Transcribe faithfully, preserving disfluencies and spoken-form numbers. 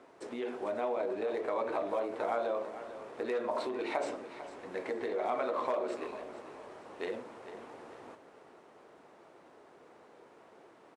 ونوى ذلك وجه الله تعالى اللي هي المقصود الحسن، انك انت يبقى عملك خالص لله. فاهم؟